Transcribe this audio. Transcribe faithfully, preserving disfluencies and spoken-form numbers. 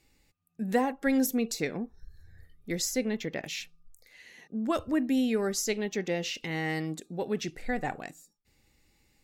That brings me to your signature dish. What would be your signature dish and what would you pair that with?